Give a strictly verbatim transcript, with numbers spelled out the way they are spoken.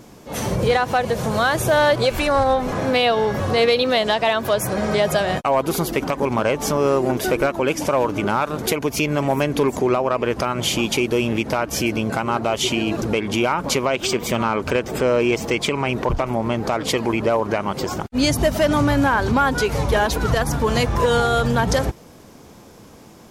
Era foarte frumoasă, e primul meu eveniment la care am fost în viața mea. Au adus un spectacol măreț, un spectacol extraordinar, cel puțin în momentul cu Laura Bretan și cei doi invitați din Canada și Belgia, ceva excepțional. Cred că este cel mai important moment al Cerbului de Aur de anul acesta. Este fenomenal, magic, chiar aș putea spune că în această